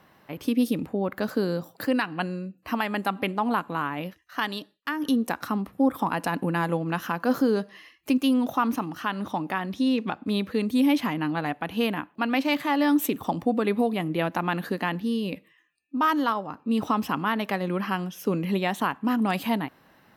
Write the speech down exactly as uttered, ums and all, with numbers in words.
ไอ้ที่พี่ขิมพูดก็คือคือหนังมันทำไมมันจำเป็นต้องหลากหลายค่ะนี้อ้างอิงจากคำพูดของอาจารย์อุณาโลมนะคะก็คือจริงๆความสำคัญของการที่แบบมีพื้นที่ให้ฉายหนังหลายๆประเทศอ่ะมันไม่ใช่แค่เรื่องสิทธิ์ของผู้บริโภคอย่างเดียวแต่มันคือการที่บ้านเราอ่ะมีความสามารถในการเรียนรู้ทางสุนทรียศาสตร์มากน้อยแค่ไหน